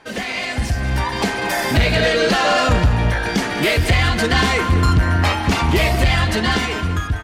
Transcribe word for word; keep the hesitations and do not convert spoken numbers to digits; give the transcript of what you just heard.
Dance, make a little love, get down tonight, get down tonight.